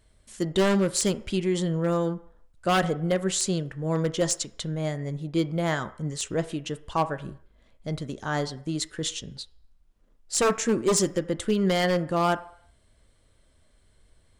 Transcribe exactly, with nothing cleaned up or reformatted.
The dome of Saint Peter's in Rome, God had never seemed more majestic to man than he did now in this refuge of poverty and to the eyes of these Christians. So true is it that between man and God